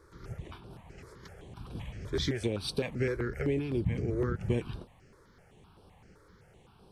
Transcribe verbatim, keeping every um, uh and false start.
Just use a step bit, or I mean any bit will work, but